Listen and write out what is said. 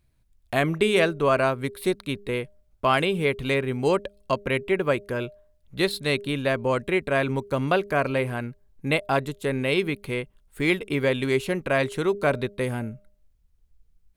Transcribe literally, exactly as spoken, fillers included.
M D L ਦੁਆਰਾ ਵਿਕਸਿਤ ਕੀਤੇ ਪਾਣੀ ਹੇਠਲੇ ਰਿਮੋਟ ਆਪਰੇਟਿਡ ਵਹੀਕਲ, ਜਿਸ ਨੇ ਕਿ ਲੈਬਾਰਟਰੀ ਟ੍ਰਾਇਲ ਮੁਕੰਮਲ ਕਰ ਲਏ ਹਨ, ਨੇ ਅੱਜ ਚੇਨਈ ਵਿਖੇ ਫੀਲਡ ਇਵੈਲੂਏਸ਼ਨ ਟ੍ਰਾਇਲ ਸ਼ੁਰੂ ਕਰ ਦਿੱਤੇ ਹਨ।